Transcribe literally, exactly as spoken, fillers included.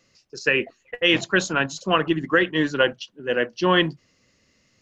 to say, hey, it's Kristen. I just want to give you the great news that I've, that I've joined